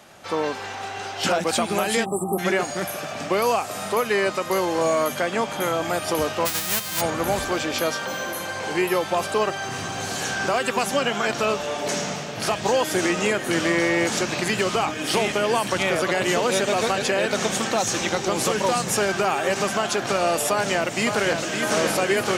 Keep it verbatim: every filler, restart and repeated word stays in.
То чтобы там на ленту прям было. То ли это был э, конек э, Метцела, то ли нет. Но в любом случае сейчас видеоповтор. Давайте посмотрим, это запрос или нет, или все-таки видео. Да, желтая лампочка нет, загорелась. Это, это, это означает... Это консультация, никакого запроса. Консультация, да. Это значит, э, сами арбитры э, советуют